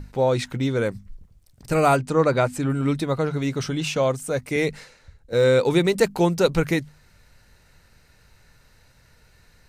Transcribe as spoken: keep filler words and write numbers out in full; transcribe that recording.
puoi scrivere. Tra l'altro, ragazzi, l'ultima cosa che vi dico sugli shorts è che eh, ovviamente conta, perché